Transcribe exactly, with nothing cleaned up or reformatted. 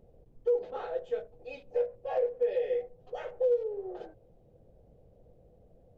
Too much. It's perfect. Wahoo!